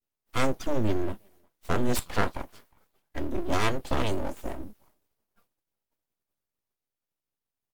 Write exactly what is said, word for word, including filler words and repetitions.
empty him from his pocket and began playing with them.